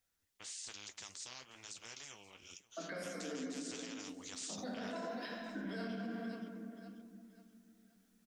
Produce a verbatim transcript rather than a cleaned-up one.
بس اللي كان صعب بالنسبة لي هو ال- اكسر الك- الرجل. الكسر، يا لهوي يس.